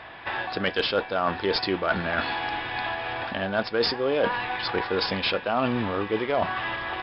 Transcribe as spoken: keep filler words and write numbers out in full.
to make the shutdown P S two button there. And that's basically it. Just wait for this thing to shut down and we're good to go.